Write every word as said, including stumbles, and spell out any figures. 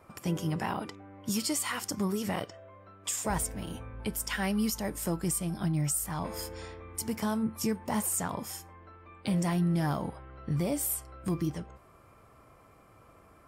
thinking about. You just have to believe it. Trust me, it's time you start focusing on yourself to become your best self. And I know this will be the